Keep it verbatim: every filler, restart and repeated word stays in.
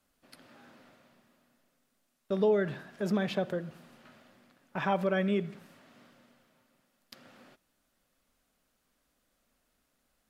The Lord is my shepherd. I have what I need.